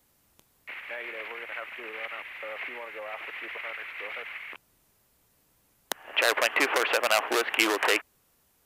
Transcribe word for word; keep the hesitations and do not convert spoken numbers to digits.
Negative, we're going to have to run up. Uh, if you want to go after people hunters, go ahead. Charlie point two four seven Alpha Whiskey will take